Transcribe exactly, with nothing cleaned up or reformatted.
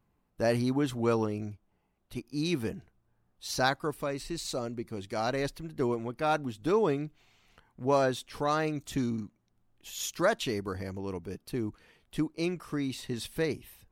that he was willing to even sacrifice his son because God asked him to do it. And what God was doing was trying to stretch Abraham a little bit, to, to increase his faith.